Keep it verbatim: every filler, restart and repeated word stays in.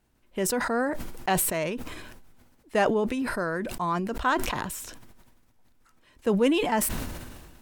his or her essay that will be heard on the podcast. The winning essay